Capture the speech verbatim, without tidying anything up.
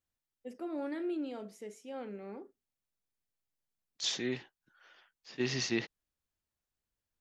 Es como una mini obsesión, ¿no? Sí, sí, sí, sí.